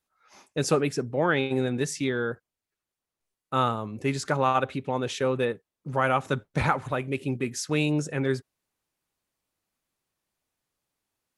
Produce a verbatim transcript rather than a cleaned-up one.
And so it makes it boring. And then this year, um, they just got a lot of people on the show that right off the bat were like making big swings. And there's